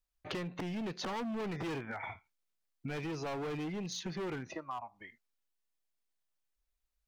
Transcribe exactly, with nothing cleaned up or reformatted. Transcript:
كانتيين ttɛummun di rrbeḥ, ma d iẓawaliyen ssuturen tima Rebbi.